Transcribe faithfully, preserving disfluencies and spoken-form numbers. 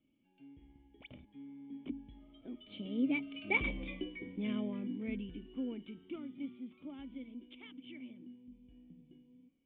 Okay, that's that. Now I'm ready to go into Darkness's closet and capture him.